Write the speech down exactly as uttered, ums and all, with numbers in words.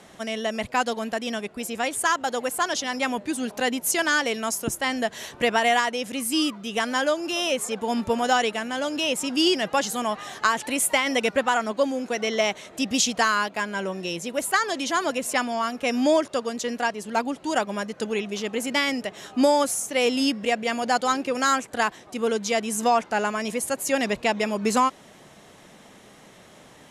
Nel mercato contadino che qui si fa il sabato, quest'anno ce ne andiamo più sul tradizionale. Il nostro stand preparerà dei frisiddi cannalonghesi, pomodori cannalonghesi, vino, e poi ci sono altri stand che preparano comunque delle tipicità cannalonghesi. Quest'anno diciamo che siamo anche molto concentrati sulla cultura, come ha detto pure il vicepresidente, mostre, libri, abbiamo dato anche un'altra tipologia di svolta alla manifestazione perché abbiamo bisogno